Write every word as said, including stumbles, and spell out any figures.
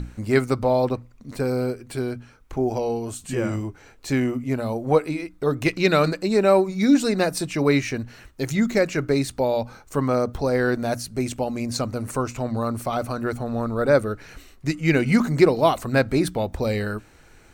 give the ball to to to Pujols to yeah. to you know what or get you know you know usually in that situation, if you catch a baseball from a player and that's baseball means something, first home run, five hundredth home run, whatever, that you know you can get a lot from that baseball player.